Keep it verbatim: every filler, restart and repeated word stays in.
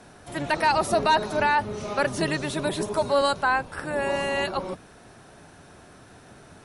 Jestem taka osoba, która bardzo lubi, żeby wszystko było tak... E,